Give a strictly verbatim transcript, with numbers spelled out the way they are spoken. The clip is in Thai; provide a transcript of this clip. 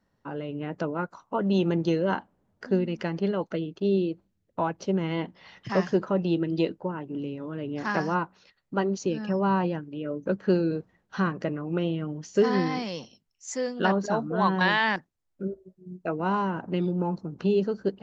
อะไรเงี้ยแต่ว่าข้อดีมันเยอะอะคือในการที่เราไปที่ออสใช่ไหมก็คือค่ะข้อดีมันเยอะกว่าอยู่แล้วอะไรเงี้ยค่ะแต่ว่ามันเสียแค่ว่าอย่างเดียวก็คือห่างกับน้องแมวซึ่ใช่งซึ่งแบเราบเราห่วงสามารถ มากอืมแต่ว่าในมุมมองของพี่ก็คือ